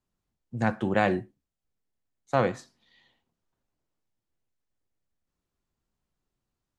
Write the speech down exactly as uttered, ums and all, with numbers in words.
natural, ¿sabes?